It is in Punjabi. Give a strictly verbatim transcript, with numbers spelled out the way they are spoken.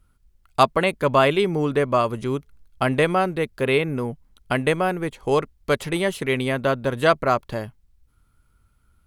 ਆਪਣੇ ਕਬਾਇਲੀ ਮੂਲ ਦੇ ਬਾਵਜੂਦ, ਅੰਡੇਮਾਨ ਦੇ ਕਰੇਨ ਨੂੰ ਅੰਡੇਮਾਨ ਵਿੱਚ ਹੋਰ ਪਛੜੀਆਂ ਸ਼੍ਰੇਣੀਆਂ ਦਾ ਦਰਜਾ ਪ੍ਰਾਪਤ ਹੈ।